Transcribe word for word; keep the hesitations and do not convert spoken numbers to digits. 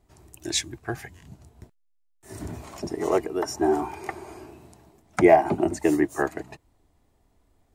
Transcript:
This should be perfect. Let's take a look at this now. Yeah, that's going to be perfect.